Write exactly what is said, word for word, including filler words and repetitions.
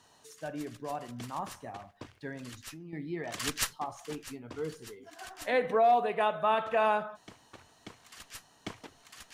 study abroad in Moscow during his junior year at Wichita State University. Hey, bro, they got vodka.